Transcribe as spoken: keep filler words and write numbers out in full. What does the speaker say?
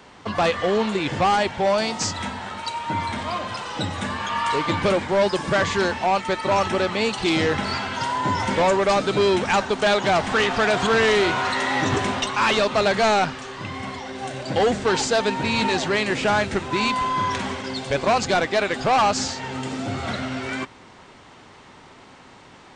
By only five points. They can put a world of pressure on Petron with a make here. Norwood on the move, out to Belga, free for the three. Ayaw talaga. zero for seventeen is rain or shine from deep. Petron's got to get it across.